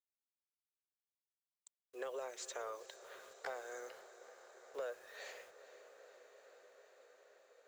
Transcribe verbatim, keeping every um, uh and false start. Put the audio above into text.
No lies told. Uh, look.